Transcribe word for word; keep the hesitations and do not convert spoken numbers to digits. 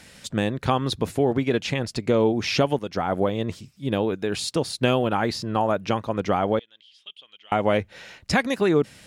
Man comes before we get a chance to go shovel the driveway, and he, you know, there's still snow and ice and all that junk on the driveway, and then he slips on the driveway. Technically, it would